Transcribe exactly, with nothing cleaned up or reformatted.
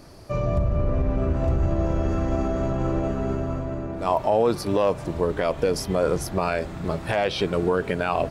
I always loved to work out. That's my, that's my, my passion of working out.